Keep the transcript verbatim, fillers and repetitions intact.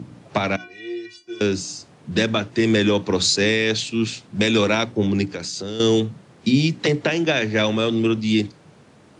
parar estas, debater melhor processos, melhorar a comunicação e tentar engajar o maior número de